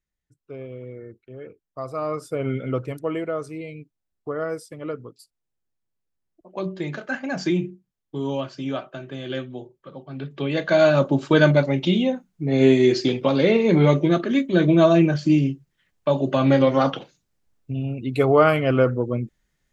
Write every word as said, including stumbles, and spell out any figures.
Este, ¿qué pasas el- en los tiempos libres así en juegas en el Xbox? Cuando estoy en Cartagena, sí, juego así bastante en el Xbox, pero cuando estoy acá por fuera en Barranquilla, me siento a leer, veo alguna película, alguna vaina así, para ocuparme los ratos. Mm, ¿y qué juegas en el Xbox?